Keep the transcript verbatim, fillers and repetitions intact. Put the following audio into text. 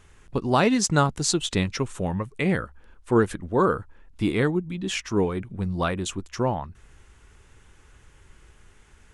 But light is not the substantial form of air, for if it were, the air would be destroyed when light is withdrawn.